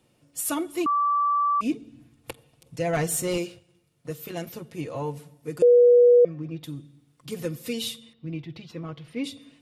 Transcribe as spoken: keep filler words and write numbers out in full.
Something, dare I say, the philanthropy of, we're going, we need to give them fish, we need to teach them how to fish.